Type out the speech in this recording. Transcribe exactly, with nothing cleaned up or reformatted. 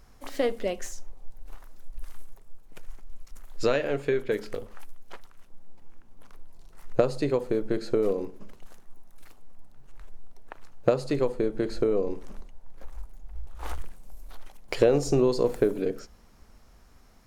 Feldplex. Sei ein Feldplexer. Lass dich auf Feldplex hören. Lass dich auf Feldplex hören. Grenzenlos auf Feldplex.